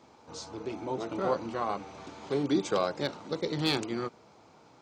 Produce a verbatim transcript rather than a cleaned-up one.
It's the big, most like important that. job. Clean beach rock. Yeah, look at your hand, you know.